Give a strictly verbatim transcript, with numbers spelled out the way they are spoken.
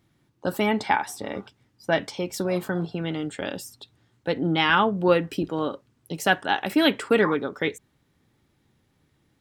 the fantastic. So that takes away from human interest. But now would people accept that? I feel like Twitter would go crazy.